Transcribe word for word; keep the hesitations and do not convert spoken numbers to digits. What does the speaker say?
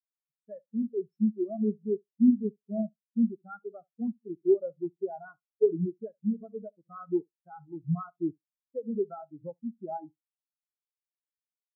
setenta e cinco anos do Sindicato das Construtoras do Ceará, por iniciativa do deputado Carlos Matos. Segundo dados oficiais,